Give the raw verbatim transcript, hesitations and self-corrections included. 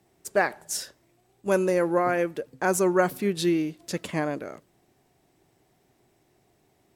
expect when they arrived as a refugee to Canada.